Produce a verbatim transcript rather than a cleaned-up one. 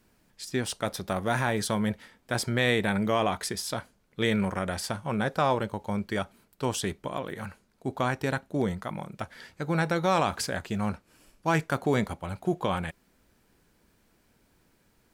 Sitten jos katsotaan vähän isommin, tässä meidän galaksissa, Linnunradassa, on näitä aurinkokontia tosi paljon. Kukaan ei tiedä kuinka monta. Ja kun näitä galaksejakin on vaikka kuinka paljon, kukaan ei.